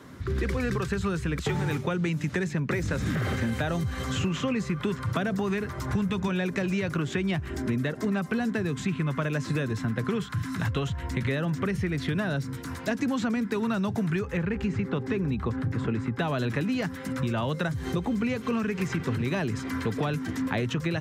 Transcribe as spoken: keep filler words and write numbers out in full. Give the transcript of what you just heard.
Después del proceso de selección en el cual veintitrés empresas presentaron su solicitud para poder, junto con la alcaldía cruceña, brindar una planta de oxígeno para la ciudad de Santa Cruz, las dos que quedaron preseleccionadas, lastimosamente una no cumplió el requisito técnico que solicitaba la alcaldía y la otra no cumplía con los requisitos legales, lo cual ha hecho que la